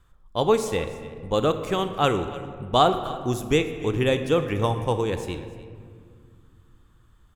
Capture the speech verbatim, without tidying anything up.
অৱশ্যে, বদক্ষন আৰু Balkh Uzbek অধিৰাজ্যৰ দৃঢ় অংশ হৈ আছিল।